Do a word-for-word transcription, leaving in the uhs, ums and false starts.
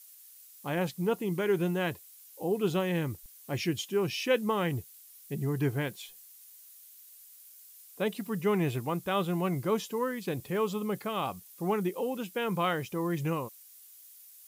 I ask nothing better than that, old as I am, I should still shed mine in your defense. Thank you for joining us at one thousand one Ghost Stories and Tales of the Macabre for one of the oldest vampire stories known.